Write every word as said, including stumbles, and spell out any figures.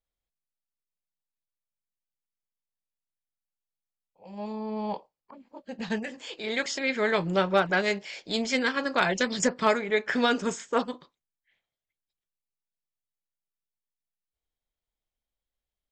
어, 나는 일 욕심이 별로 없나 봐. 나는 임신을 하는 거 알자마자 바로 일을 그만뒀어.